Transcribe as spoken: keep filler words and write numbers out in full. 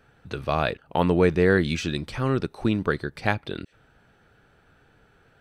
Divide. On the way there, you should encounter the Queenbreaker captain.